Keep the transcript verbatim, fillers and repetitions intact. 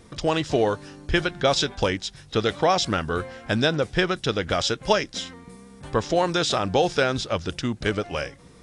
twenty-four pivot gusset plates to the cross member and then the pivot to the gusset plates. Perform this on both ends of the two pivot leg.